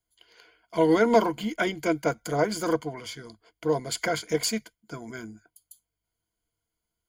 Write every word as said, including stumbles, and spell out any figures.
El govern marroquí ha intentat treballs de repoblació, però amb escàs èxit de moment.